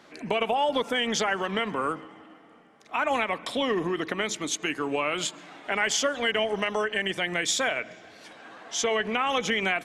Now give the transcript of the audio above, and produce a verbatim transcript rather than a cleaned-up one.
But of all the things I remember, I don't have a clue who the commencement speaker was, and I certainly don't remember anything they said. So acknowledging that